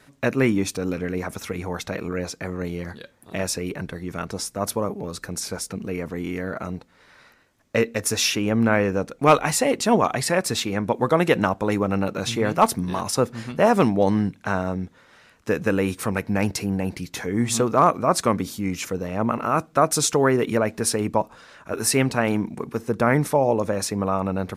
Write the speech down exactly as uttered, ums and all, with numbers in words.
Italy used to literally have a three-horse title race every year. Yeah. S E, Inter, Juventus. That's what it was consistently every year. And it, it's a shame now that... Well, I say, do you know what? I say it's a shame, but we're going to get Napoli winning it this mm-hmm. year. That's massive. Mm-hmm. They haven't won um, the, the league from like nineteen ninety-two. Mm-hmm. So that that's going to be huge for them. And that, that's a story that you like to see. But at the same time, with the downfall of A C Milan and Inter